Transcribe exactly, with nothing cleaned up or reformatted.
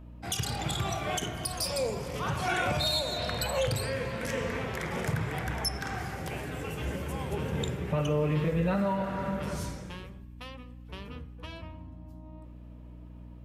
Fallo Olimpia Milano.